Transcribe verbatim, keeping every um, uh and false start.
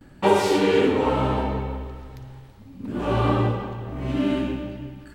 希望